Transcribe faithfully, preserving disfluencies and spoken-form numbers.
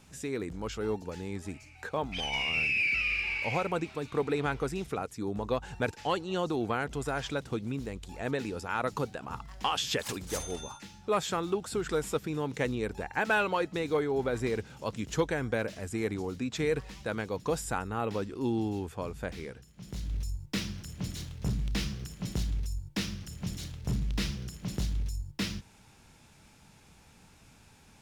Szélid mosolyogva nézi. Come on! A harmadik nagy problémánk az infláció maga, mert annyi adóváltozás lett, hogy mindenki emeli az árakat, de már azt se tudja hova. Lassan luxus lesz a finom kenyér, de emel majd még a jó vezér, aki sok ember ezért jól dicsér, te meg a kasszánál vagy ó, fal fehér.